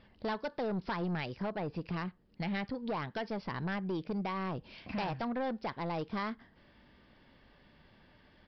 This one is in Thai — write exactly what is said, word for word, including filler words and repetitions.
เราก็เติมไฟใหม่เข้าไปสิคะนะคะทุกอย่างก็จะสามารถดีขึ้นได้แต่ต้องเริ่มจากอะไรคะ